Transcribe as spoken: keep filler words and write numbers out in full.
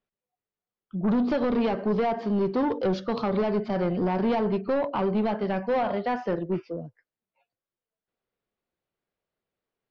Gurutze Gorriak kudeatzen ditu Eusko Jaurlaritzaren larrialdiko aldi baterako harrera zerbitzuak.